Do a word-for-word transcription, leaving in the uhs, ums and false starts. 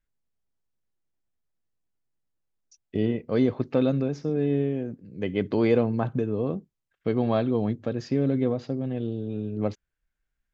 Eh, oye, justo hablando de eso de, de que tuvieron más de dos, fue como algo muy parecido a lo que pasó con el Barcelona.